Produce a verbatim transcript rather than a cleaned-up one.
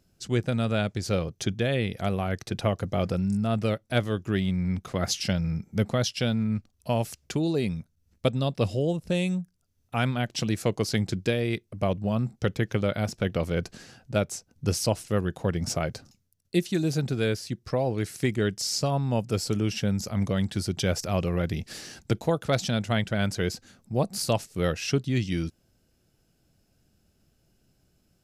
With another episode. Today I like to talk about another evergreen question, the question of tooling, but not the whole thing. I'm actually focusing today about one particular aspect of it, that's the software recording side. If you listen to this, you probably figured some of the solutions I'm going to suggest out already. The core question I'm trying to answer is, what software should you use